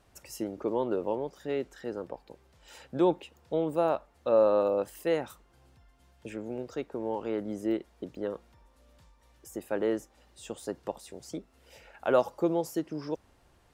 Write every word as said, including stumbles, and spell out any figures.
parce que c'est une commande vraiment très très importante. Donc on va euh, faire, je vais vous montrer comment réaliser eh bien, ces falaises sur cette portion-ci. Alors commencez toujours